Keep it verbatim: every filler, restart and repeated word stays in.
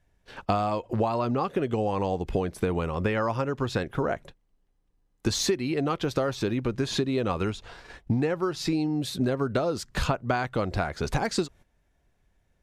Uh, while I'm not going to go on all the points they went on, they are one hundred percent correct. The city, and not just our city, but this city and others, never seems, never does cut back on taxes. Taxes